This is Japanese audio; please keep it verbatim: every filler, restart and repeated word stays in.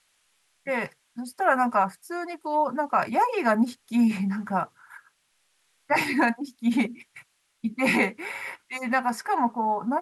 で、そしたらなんか普通にこう、なんかヤギがにひき、なんかヤギがにひきいて、で、なんかしかもこう、な